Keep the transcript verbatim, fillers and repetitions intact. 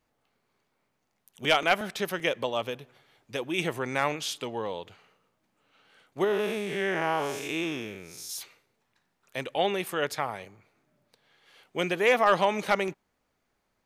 We ought never to forget, beloved, that we have renounced the world. We're here at ease, and only for a time. When the day of our homecoming